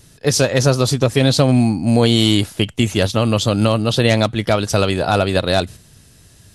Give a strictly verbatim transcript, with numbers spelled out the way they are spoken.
Esa, esas dos situaciones son muy ficticias, ¿no? No son, no, no serían aplicables a la vida, a la vida real.